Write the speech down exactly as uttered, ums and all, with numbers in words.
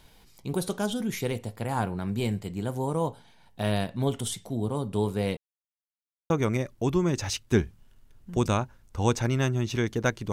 In questo caso riuscirete a creare un ambiente di lavoro eh, molto sicuro dove 서경의 어둠의 자식들보다 더 잔인한 현실을 깨닫기도